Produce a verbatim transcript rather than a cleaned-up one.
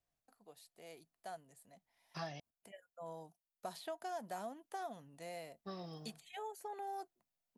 覚悟して行ったんですね。はい。で、あの、場所がダウンタウンで、うん。一応その